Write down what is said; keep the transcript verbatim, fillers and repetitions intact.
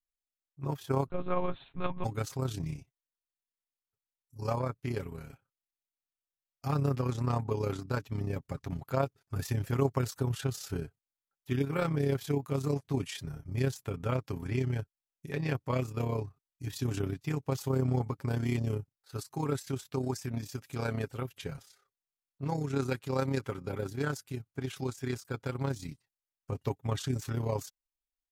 Но все оказалось намного сложней. Глава первая. Анна должна была ждать меня под МКАД на Симферопольском шоссе. В телеграмме я все указал точно: место, дату, время. Я не опаздывал и все же летел по своему обыкновению со скоростью сто восемьдесят километров в час. Но уже за километр до развязки пришлось резко тормозить. Поток машин сливался